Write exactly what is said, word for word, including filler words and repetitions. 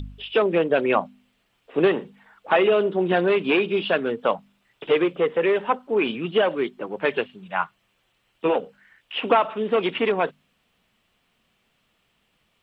추정된다며 군은 관련 동향을 예의주시하면서 재배태세를 확고히 유지하고 있다고 밝혔습니다. 또 추가 분석이 필요하다.